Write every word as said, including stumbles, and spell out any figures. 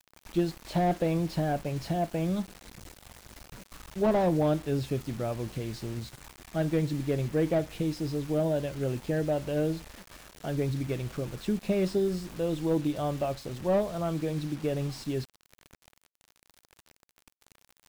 just tapping, tapping, tapping. What I want is fifty Bravo cases. I'm going to be getting breakout cases as well. I don't really care about those. I'm going to be getting Chroma two cases. Those will be unboxed as well. And I'm going to be getting C S